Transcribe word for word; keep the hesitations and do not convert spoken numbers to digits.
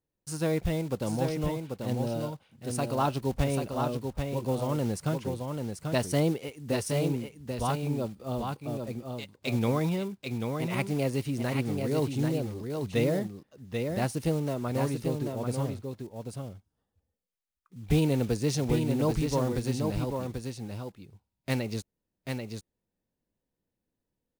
necessary pain, but the emotional, pain, but the and emotional, the, the psychological pain, the psychological pain, what goes on in this country, what goes on in this country. That same, that, that same, that blocking same, of, of, blocking of, of, of, ignoring him, ignoring and him, acting as if he's not even real human, real there, there. That's the feeling that minorities go through all the time. Go through all the time. Being in a position where you know people are in position to help you, and they just, and they just.